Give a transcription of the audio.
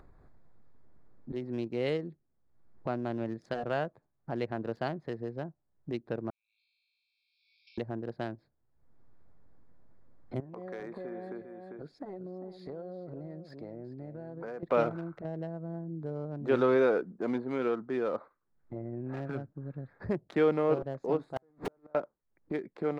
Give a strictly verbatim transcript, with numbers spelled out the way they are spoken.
Luis Miguel, Juan Manuel Serrat, Alejandro Sanz, ¿es esa? Víctor Ma- Alejandro Sanz. En Ok, sí, sí, sí. las emociones que me va a decir que Epa, nunca la yo abandones. lo hubiera, a mí se me hubiera olvidado. Él me va a curar. Qué honor, Corazón os, pa- qué, qué honor